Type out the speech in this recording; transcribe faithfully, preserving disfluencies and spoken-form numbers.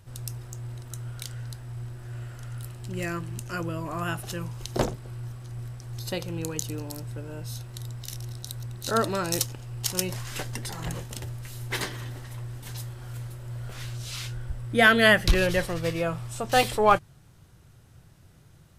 Yeah, I will. I'll have to. It's taking me way too long for this. Or it might. Let me check the time. Yeah, I'm gonna have to do a different video. So thanks for watching.